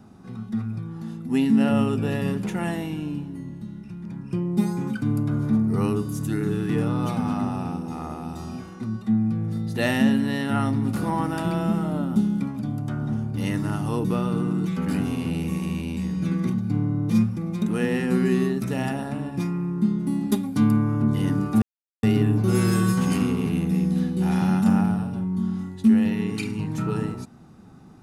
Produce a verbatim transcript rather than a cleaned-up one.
We know the train rolls through your heart, standing on the corner in a hobo's dream. Where is that? In faded Virginia, ah, strange place.